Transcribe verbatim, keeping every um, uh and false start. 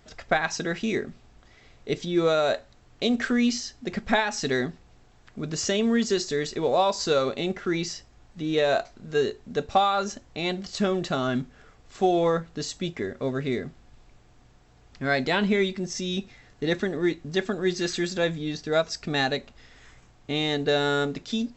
capacitor here. If you uh, increase the capacitor with the same resistors, it will also increase the uh, the the pause and the tone time for the speaker over here. All right, down here you can see the different re different resistors that I've used throughout the schematic, and um, the key